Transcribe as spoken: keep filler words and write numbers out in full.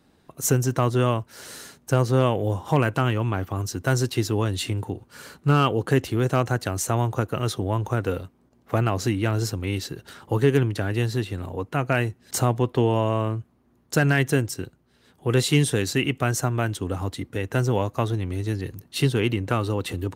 甚至到最后，到最后我后来当然有买房子，但是其实我很辛苦。那我可以体会到他讲三万块跟二十五万块的烦恼是一样的，是什么意思？我可以跟你们讲一件事情了，我大概差不多在那一阵子，我的薪水是一般上班族的好几倍，但是我要告诉你们一件事，薪水一领到的时候，我钱就